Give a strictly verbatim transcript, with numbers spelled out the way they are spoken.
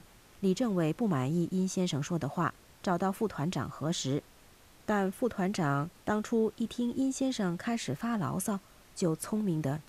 李政委不满意殷先生说的话，找到副团长核实，但副团长当初一听殷先生开始发牢骚，就聪明地